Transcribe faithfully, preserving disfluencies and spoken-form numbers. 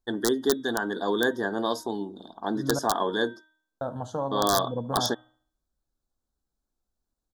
كان بعيد جدا عن الاولاد، يعني انا اصلا عندي لا تسع اولاد. ما شاء الله، ربنا. عشان